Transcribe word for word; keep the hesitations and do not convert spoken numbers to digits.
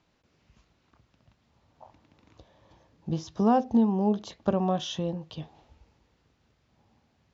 бесплатный мультик про машинки